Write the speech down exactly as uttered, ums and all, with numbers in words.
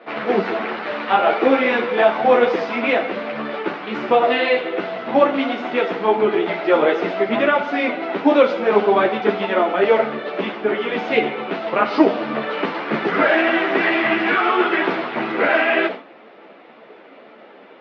Музыка. Оратория для хора «Сирен». Исполняет хор Министерства внутренних дел Российской Федерации, художественный руководитель генерал-майор Виктор Елисеев. Прошу.